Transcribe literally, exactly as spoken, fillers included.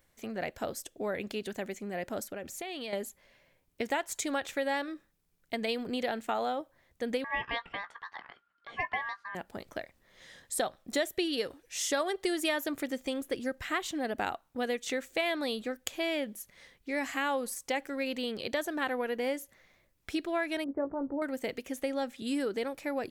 everything that I post or engage with everything that I post. What I'm saying is, if that's too much for them and they need to unfollow, then they that point clear. So just be you. Show enthusiasm for the things that you're passionate about, whether it's your family, your kids, your house, decorating. It doesn't matter what it is. People are going to jump on board with it because they love you. They don't care what